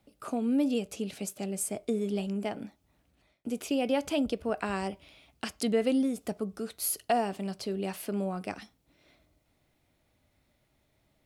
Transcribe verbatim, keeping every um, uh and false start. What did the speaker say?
kommer ge tillfredsställelse i längden. Det tredje jag tänker på är att du behöver lita på Guds övernaturliga förmåga.